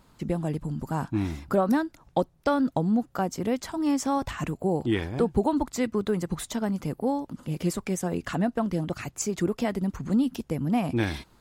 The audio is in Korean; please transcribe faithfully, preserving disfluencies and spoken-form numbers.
질병관리본부가 음. 그러면 어떤 업무까지를 청해서 다루고 예. 또 보건복지부도 이제 복수차관이 되고 계속해서 이 감염병 대응도 같이 조력해야 되는 부분이 있기 때문에 네.